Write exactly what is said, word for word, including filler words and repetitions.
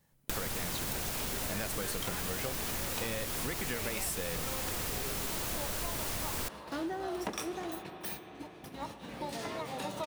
correct answer. And that's why it's so controversial. Uh, Ricky Gervais said...